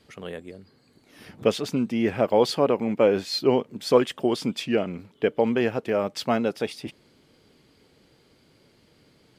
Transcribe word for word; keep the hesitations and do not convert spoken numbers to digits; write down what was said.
schon reagieren. Was ist denn die Herausforderung bei so, solch großen Tieren? Der Bombay hat ja zweihundertsechzig